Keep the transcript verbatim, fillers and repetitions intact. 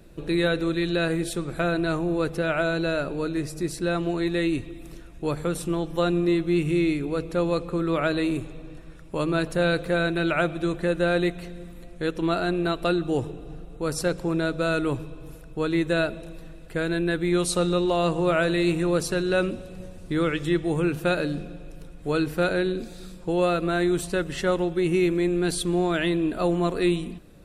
الانقياد لله سبحانه وتعالى والاستسلام إليه وحسن الظن به والتوكل عليه. ومتى كان العبد كذلك اطمأن قلبه وسكن باله. ولذا كان النبي صلى الله عليه وسلم يعجبه الفأل، والفأل هو ما يستبشر به من مسموع أو مرئي.